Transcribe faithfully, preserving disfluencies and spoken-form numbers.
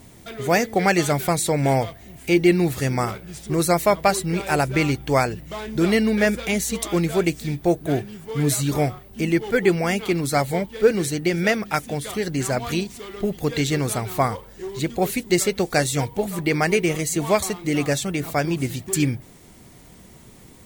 Voyez comment les enfants sont morts. Aidez-nous vraiment. Nos enfants passent nuit à la belle étoile. Donnez-nous même un site au niveau de Kimpoko. Nous irons. Et le peu de moyens que nous avons peut nous aider même à construire des abris pour protéger nos enfants. Je profite de cette occasion pour vous demander de recevoir cette délégation des familles des victimes.